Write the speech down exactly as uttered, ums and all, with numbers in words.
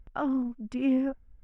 Oh dear,